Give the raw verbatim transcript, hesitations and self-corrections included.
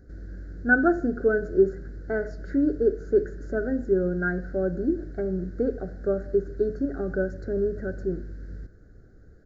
Number sequence is S three eight six seven zero nine four D and date of birth is eighteen August twenty thirteen.